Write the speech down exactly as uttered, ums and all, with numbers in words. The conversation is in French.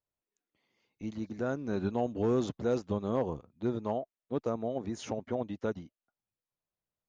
Il y glane de nombreuses places d'honneur, devenant notamment vice-champion d'Italie.